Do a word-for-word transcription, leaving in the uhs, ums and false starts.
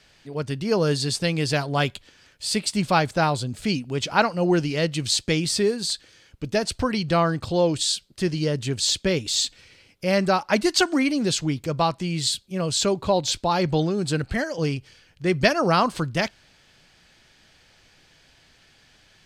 what the deal is, this thing is at like sixty-five thousand feet, which I don't know where the edge of space is, but that's pretty darn close to the edge of space. And uh, I did some reading this week about these, you know, so-called spy balloons, and apparently they've been around for decades.